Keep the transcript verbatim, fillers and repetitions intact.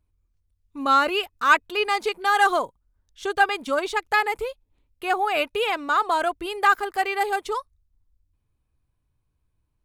મારી આટલી નજીક ન રહો! શું તમે જોઈ શકતા નથી કે હું એટીએમમાં મારો પિન દાખલ કરી રહ્યો છું?